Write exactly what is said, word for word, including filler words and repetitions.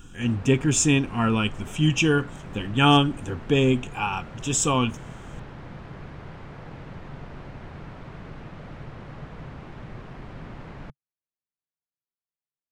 and Dickerson are like the future. They're young. They're big. Uh, just saw